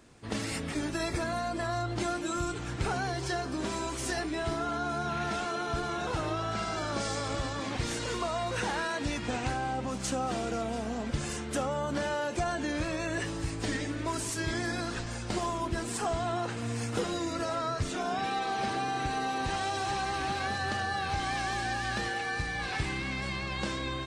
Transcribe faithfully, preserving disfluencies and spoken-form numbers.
그대가 남겨둔 발자국 세면 멍하니 바보처럼 떠나가는 뒷모습 보면서 울어줘.